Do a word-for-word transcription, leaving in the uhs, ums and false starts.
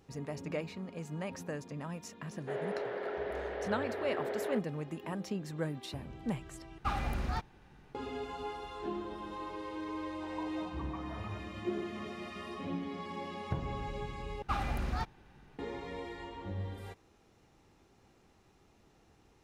His investigation is next Thursday night at eleven o'clock. Tonight we're off to Swindon with the Antiques Roadshow. Next.